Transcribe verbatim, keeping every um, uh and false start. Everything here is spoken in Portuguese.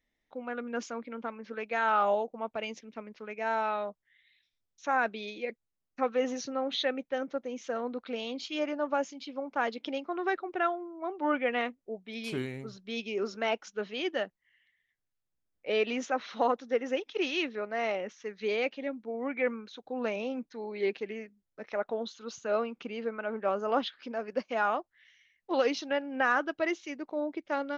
com uma iluminação que não tá muito legal, ou com uma aparência que não tá muito legal, sabe? E, talvez isso não chame tanto a atenção do cliente e ele não vá sentir vontade. Que nem quando vai comprar um hambúrguer, né? O Big, os Big, os Macs da vida. Eles, a foto deles é incrível, né? Você vê aquele hambúrguer suculento e aquele, aquela construção incrível e maravilhosa. Lógico que na vida real, o lanche não é nada parecido com o que tá na,